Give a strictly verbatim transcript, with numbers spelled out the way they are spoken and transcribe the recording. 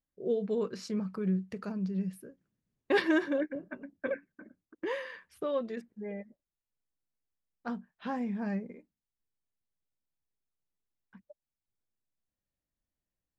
応募しまくるって感じです。そうですね。あ、はいはい。あ。